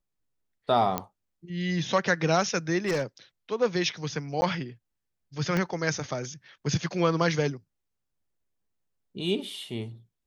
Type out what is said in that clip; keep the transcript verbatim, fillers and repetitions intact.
Tá. E só que a graça dele é, toda vez que você morre, você não recomeça a fase. Você fica um ano mais velho. Ixi.